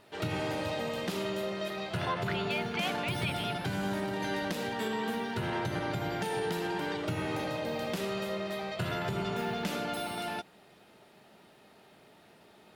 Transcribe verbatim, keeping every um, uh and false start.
Propriété musée libre.